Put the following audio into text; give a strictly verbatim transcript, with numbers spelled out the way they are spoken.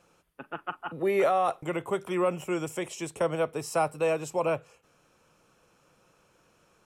We are going to quickly run through the fixtures coming up this Saturday. I just want to